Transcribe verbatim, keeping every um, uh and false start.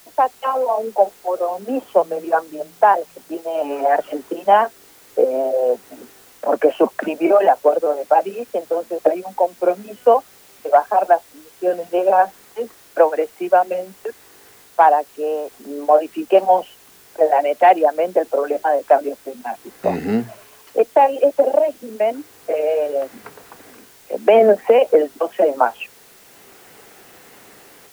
atado a un compromiso medioambiental que tiene Argentina, eh, porque suscribió el Acuerdo de París, entonces hay un compromiso de bajar las emisiones de gases progresivamente para que modifiquemos planetariamente el problema del cambio climático. Uh-huh. Esta, este régimen eh, vence el doce de mayo.